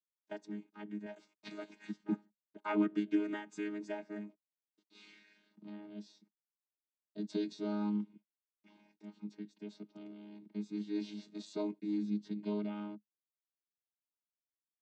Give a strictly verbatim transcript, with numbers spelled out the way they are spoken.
That's me. I do that. I would be doing that too, exactly. Uh, it takes, um, it definitely takes discipline. It's, it's, just, it's so easy to go down